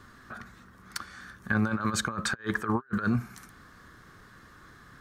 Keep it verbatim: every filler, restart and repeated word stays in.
And then I'm just going to take the ribbon